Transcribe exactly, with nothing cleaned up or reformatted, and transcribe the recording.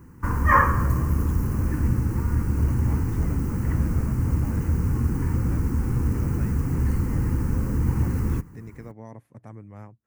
الدنيا كده بعرف اتعامل معاهم.